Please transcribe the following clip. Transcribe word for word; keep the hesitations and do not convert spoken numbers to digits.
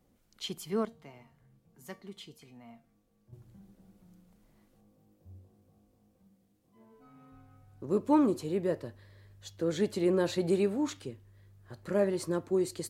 Четвертое, заключительное. Вы помните, ребята, что жители нашей деревушки отправились на поиски